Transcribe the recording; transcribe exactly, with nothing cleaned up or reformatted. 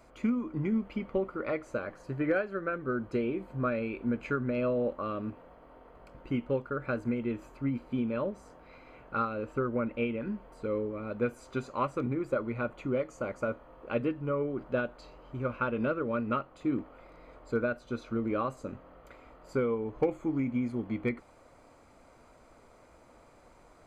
two new Peepulker execs. If you guys remember, Dave, my mature male um, Peepulker, has mated three females. Uh, the third one ate him, so uh, that's just awesome news that we have two egg sacs. I, I did know that he had another one, not two, so that's just really awesome. So hopefully these will be big.